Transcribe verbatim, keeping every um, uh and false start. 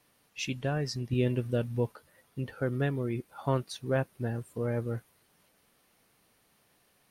She dies in the end of that book, and her memory haunts Rat-Man forever.